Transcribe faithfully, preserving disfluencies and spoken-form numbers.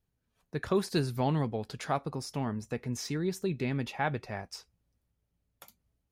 The coast is vulnerable to tropical storms that can seriously damage habitats.